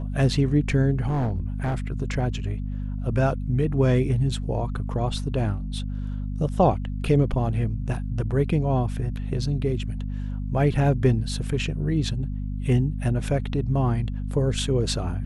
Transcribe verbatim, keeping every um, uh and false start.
as he returned home after the tragedy. About midway in his walk across the downs, the thought came upon him that the breaking off of his engagement might have been sufficient reason in an affected mind for suicide.